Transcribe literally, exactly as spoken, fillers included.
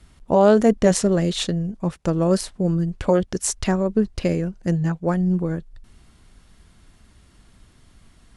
All the desolation of the lost woman told its terrible tale in that one word.